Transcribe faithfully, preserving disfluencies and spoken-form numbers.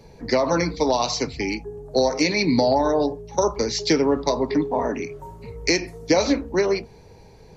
governing philosophy or any moral purpose to the Republican Party. It doesn't really